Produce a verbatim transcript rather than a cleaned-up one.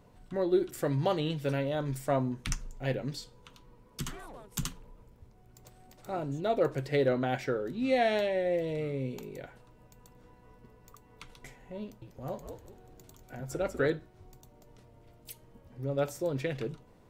more loot from money than I am from items. Another potato masher. Yay! Okay, well, that's an upgrade. Well, that's still enchanted.